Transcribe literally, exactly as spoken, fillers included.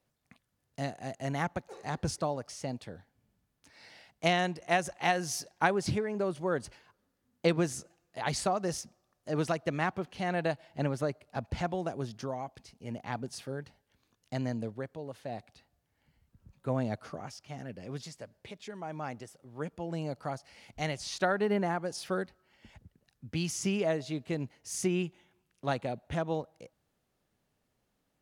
a, a, an ap- apostolic center. And as as I was hearing those words, it was I saw this. It was like the map of Canada, and it was like a pebble that was dropped in Abbotsford, and then the ripple effect going across Canada. It was just a picture in my mind, just rippling across. And it started in Abbotsford, B C, as you can see, like a pebble